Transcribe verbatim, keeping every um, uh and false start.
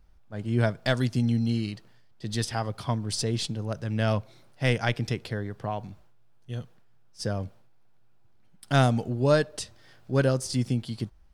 Like you have everything you need to just have a conversation to let them know, hey, I can take care of your problem. Yep. So um, what what else do you think you could